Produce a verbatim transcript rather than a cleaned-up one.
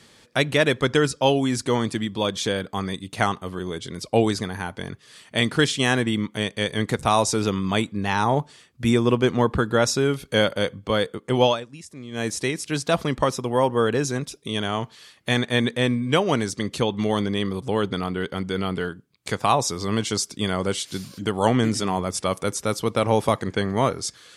I get it, but there's always going to be bloodshed on the account of religion. It's always going to happen. And Christianity and Catholicism might now be a little bit more progressive, uh, but well, at least in the United States, there's definitely parts of the world where it isn't, you know, and and and no one has been killed more in the name of the Lord than under than under Catholicism. It's just, you know, that's the Romans and all that stuff. That's that's what that whole fucking thing was.